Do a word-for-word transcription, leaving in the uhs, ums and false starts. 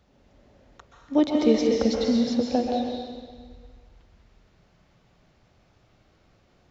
Будет, если костюмы собрать.